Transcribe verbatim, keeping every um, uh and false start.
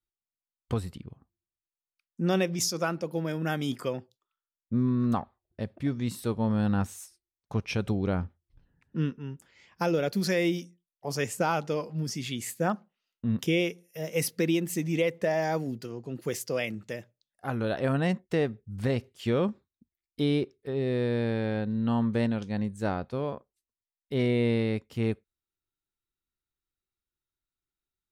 positivo. Non è visto tanto come un amico? Mm, no, è più visto come una scocciatura. Mm-mm. Allora, tu sei o sei stato musicista, mm. che eh, esperienze dirette hai avuto con questo ente? Allora, è un ente vecchio e eh, non ben organizzato, e che